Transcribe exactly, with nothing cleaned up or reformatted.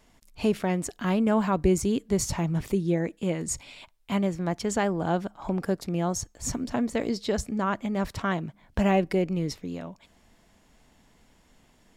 Hey friends, I know how busy this time of the year is. And as much as I love home-cooked meals, sometimes there is just not enough time. But I have good news for you.